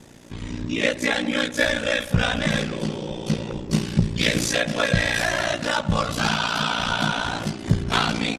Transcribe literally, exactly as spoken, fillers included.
Y este año este refranero, ¿quién se puede aportar? A mí